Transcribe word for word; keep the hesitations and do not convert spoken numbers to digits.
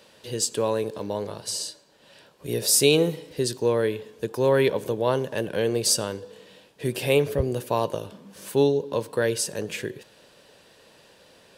his dwelling among us. We have seen his glory, the glory of the one and only Son, who came from the Father, full of grace and truth.